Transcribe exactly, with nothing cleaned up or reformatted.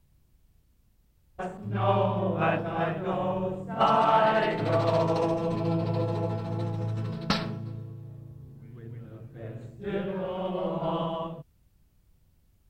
No, as I go, I go. With the festival